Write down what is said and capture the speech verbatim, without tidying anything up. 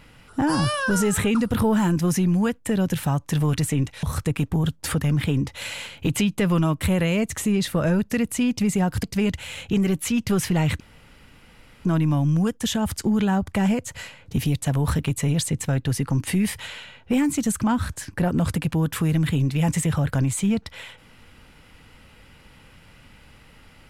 Ah, wo sie ein Kind bekommen haben, wo sie Mutter oder Vater geworden sind, nach der Geburt von dem Kind. In Zeiten, wo noch keine Rede war von Elternzeit, wie sie aktiviert wird, in einer Zeit, wo es vielleicht noch nicht mal Mutterschaftsurlaub gegeben hat. Die vierzehn Wochen gibt es erst seit zweitausendfünf. Wie haben Sie das gemacht, gerade nach der Geburt von Ihrem Kind? Wie haben Sie sich organisiert?